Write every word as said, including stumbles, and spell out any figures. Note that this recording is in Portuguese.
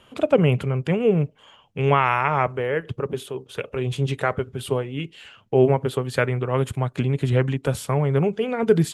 um tratamento, né? Não tem um, um A A aberto para pessoa, pra gente indicar pra pessoa ir, ou uma pessoa viciada em droga, tipo uma clínica de reabilitação, ainda não tem nada desse